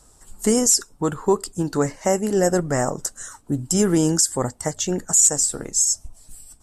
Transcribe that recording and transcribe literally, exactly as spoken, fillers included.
This would hook into a heavy leather belt with D-rings for attaching accessories.